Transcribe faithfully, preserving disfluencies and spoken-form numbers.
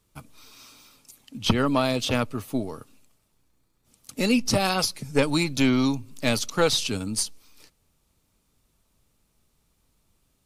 Jeremiah chapter four. Any task that we do as Christians